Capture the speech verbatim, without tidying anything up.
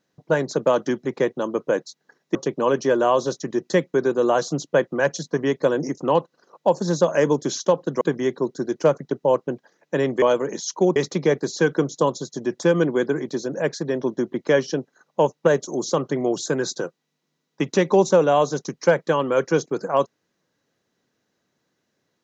complaints about duplicate number plates. The technology allows us to detect whether the license plate matches the vehicle, and if not, officers are able to stop the, the vehicle to the traffic department and then the driver escort, investigate the circumstances to determine whether it is an accidental duplication of plates or something more sinister. The tech also allows us to track down motorists without